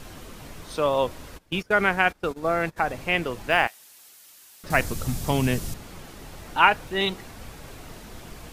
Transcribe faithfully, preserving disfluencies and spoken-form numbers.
So he's gonna have to learn how to handle that type of component. I think